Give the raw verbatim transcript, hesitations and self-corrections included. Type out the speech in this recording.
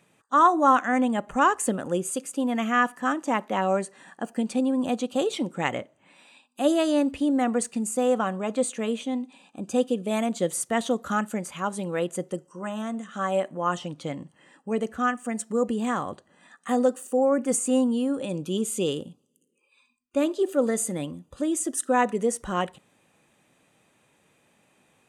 all while earning approximately sixteen and a half contact hours of continuing education credit. A A N P members can save on registration and take advantage of special conference housing rates at the Grand Hyatt Washington, where the conference will be held. I look forward to seeing you in D C Thank you for listening. Please subscribe to this podcast.